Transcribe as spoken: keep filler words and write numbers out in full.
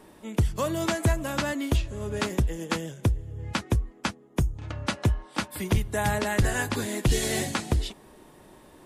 Olobenza ngabanishobe Fitala na kwete